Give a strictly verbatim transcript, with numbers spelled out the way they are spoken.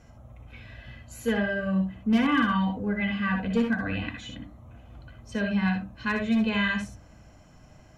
So now we're going to have a different reaction. So we have hydrogen gas